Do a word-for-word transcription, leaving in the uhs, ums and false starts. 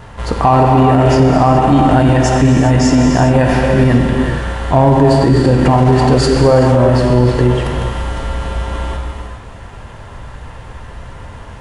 So R B, R C, R E, I S, P, I C, I F, V N. All this is the transistor square noise voltage.